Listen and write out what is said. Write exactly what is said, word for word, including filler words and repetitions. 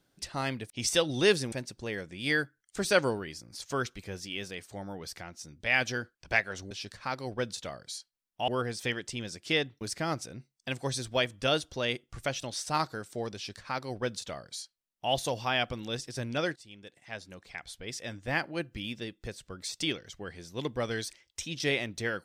time to, he still lives in Defensive Player of the Year for several reasons. First, because he is a former Wisconsin Badger. The Packers were the Chicago Red Stars. All were his favorite team as a kid, Wisconsin. And of course, his wife does play professional soccer for the Chicago Red Stars. Also high up on the list is another team that has no cap space, and that would be the Pittsburgh Steelers, where his little brothers, T J and Derek,